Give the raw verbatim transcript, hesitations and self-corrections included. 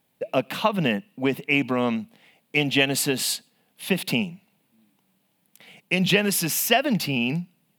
a covenant with Abram in Genesis fifteen. In Genesis seventeen,